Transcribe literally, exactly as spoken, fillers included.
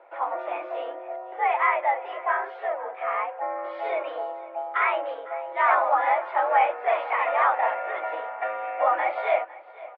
同前行，最爱的地方是舞台，是你，爱你，让我们成为最闪耀的自己。我们是